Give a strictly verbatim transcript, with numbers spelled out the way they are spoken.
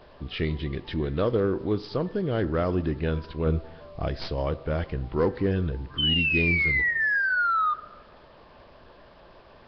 and changing it to another was something I rallied against when I saw it back in broken and greedy games in the